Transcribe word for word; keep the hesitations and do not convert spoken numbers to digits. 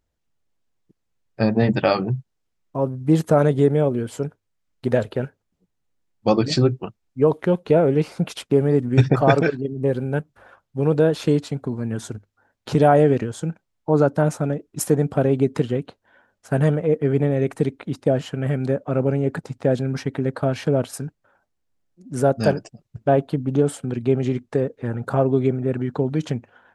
E, nedir abi? Abi bir tane gemi alıyorsun giderken. Bu- Balıkçılık mı? Yok yok ya öyle küçük gemi değil. Büyük kargo gemilerinden. Bunu da şey için kullanıyorsun. Kiraya veriyorsun. O zaten sana istediğin parayı getirecek. Sen hem e- evinin elektrik ihtiyaçlarını hem de arabanın yakıt ihtiyacını bu şekilde karşılarsın. Zaten Evet. belki biliyorsundur gemicilikte yani kargo gemileri büyük olduğu için